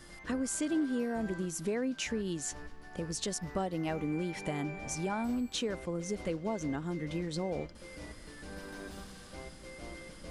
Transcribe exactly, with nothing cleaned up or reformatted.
I was sitting here under these very trees. They was just budding out in leaf then, as young and cheerful as if they wasn't a hundred years old.